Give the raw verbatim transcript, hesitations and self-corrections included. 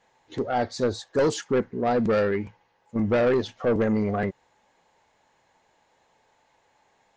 To access Ghostscript library from various programming languages.